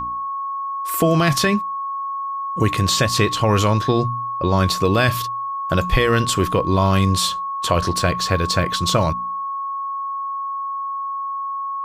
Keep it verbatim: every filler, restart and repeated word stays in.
Formatting, we can set it horizontal, align to the left, and appearance, we've got lines, title text, header text, and so on.